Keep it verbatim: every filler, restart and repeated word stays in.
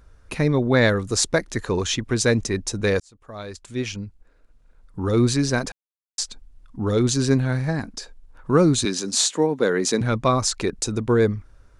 became aware of the spectacle she presented to their surprised vision. Roses at her breast, roses in her hat, roses and strawberries in her basket to the brim.